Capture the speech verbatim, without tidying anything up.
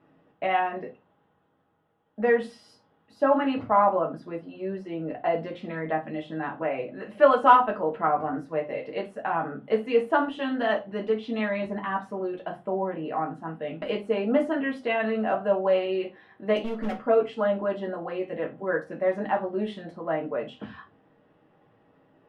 And there's so many problems with using a dictionary definition that way. Philosophical problems with it. It's um, it's the assumption that the dictionary is an absolute authority on something. It's a misunderstanding of the way that you can approach language and the way that it works, that there's an evolution to language.